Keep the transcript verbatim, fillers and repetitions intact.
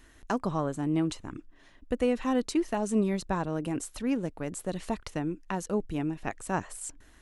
Alcohol is unknown to them, but they have had a two thousand years battle against three liquids that affect them as opium affects us.